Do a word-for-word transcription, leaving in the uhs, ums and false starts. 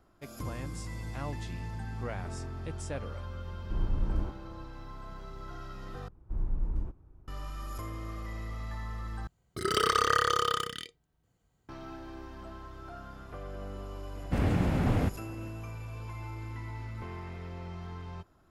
Eggplants, algae, grass, et cetera.